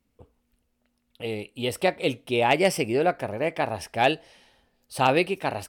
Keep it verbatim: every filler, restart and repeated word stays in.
Eh, y es que el que haya seguido la carrera de Carrascal sabe que Carrascal